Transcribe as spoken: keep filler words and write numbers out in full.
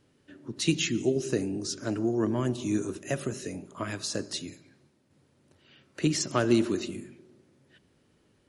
will teach you all things and will remind you of everything I have said to you. Peace I leave with you.